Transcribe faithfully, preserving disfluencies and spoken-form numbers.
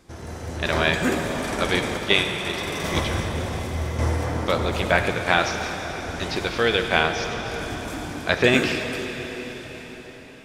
in a way, of a game future. But looking back at the past, into the further past, I think